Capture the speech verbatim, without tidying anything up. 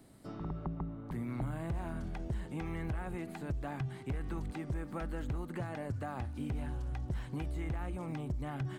Ты моя, и мне нравится, да. Еду к тебе, подождут города. И я не теряю ни дня,